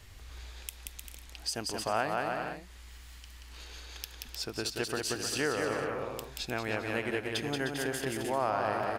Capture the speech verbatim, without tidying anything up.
Simplify. Simplify. So this so difference is zero. So now we have negative two hundred fifty y